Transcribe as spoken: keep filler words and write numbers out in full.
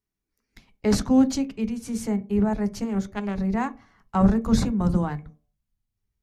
Esku hutsik iritsi zen Ibarretxe Euskal Herrira, aurreikusi moduan.